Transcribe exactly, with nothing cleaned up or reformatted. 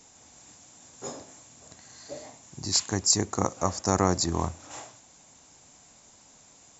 дискотека авторадио